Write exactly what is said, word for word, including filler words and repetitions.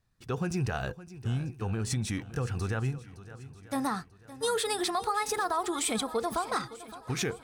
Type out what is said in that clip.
提到换镜展，您有没有兴趣到场做嘉宾？等等，你又是那个什么蓬莱仙岛岛主选秀活动方吧？不是，